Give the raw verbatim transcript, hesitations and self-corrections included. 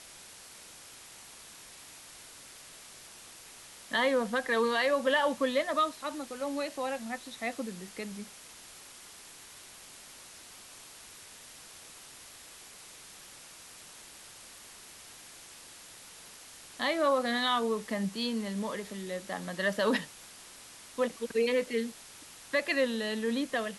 ايوه فاكره، وايوه لا، وكلنا بقى واصحابنا كلهم وقفوا ورا، محدش هياخد الديسكات دي. ايوه، وكان نلعب والكانتين المقرف اللي بتاع المدرسه وال- والحلويات ال- فاكر اللوليتا